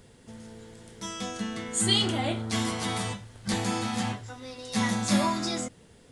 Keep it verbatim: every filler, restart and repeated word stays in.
Sing, Kate.